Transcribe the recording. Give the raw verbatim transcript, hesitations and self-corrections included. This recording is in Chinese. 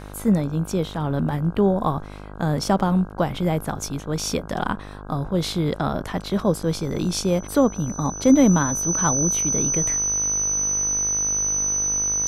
次呢已经介绍了蛮多哦，呃，萧邦不管是在早期所写的啦，呃，或是呃他之后所写的一些作品哦，针对马祖卡舞曲的一个